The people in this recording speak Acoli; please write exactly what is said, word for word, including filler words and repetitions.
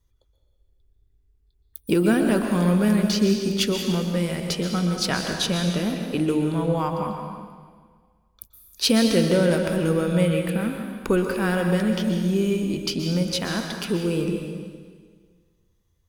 Uganda kono bene tye ki cuk maber atika me cato cente i lobo ma woko. Cente dola pa lobo America pol kare bene kiye i tic me cat ki wil.